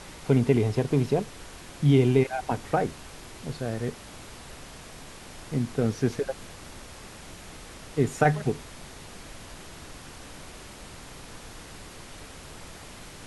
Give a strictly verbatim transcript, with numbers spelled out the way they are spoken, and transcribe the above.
con inteligencia artificial y él era McFly. O sea, era- entonces era exacto.